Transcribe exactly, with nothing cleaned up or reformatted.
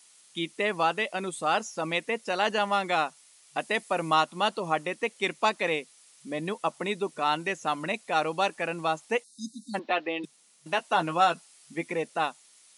ਕੀਤੇ ਵਾਅਦੇ ਅਨੁਸਾਰ ਸਮੇਂ 'ਤੇ ਚਲਾ ਜਾਵਾਂਗਾ ਅਤੇ ਪਰਮਾਤਮਾ ਤੁਹਾਡੇ 'ਤੇ ਕਿਰਪਾ ਕਰੇ ਮੈਨੂੰ ਆਪਣੀ ਦੁਕਾਨ ਦੇ ਸਾਹਮਣੇ ਕਾਰੋਬਾਰ ਕਰਨ ਵਾਸਤੇ ਇੱਕ ਘੰਟਾ ਦੇਣ ਦਾ ਧੰਨਵਾਦ। ਵਿਕਰੇਤਾ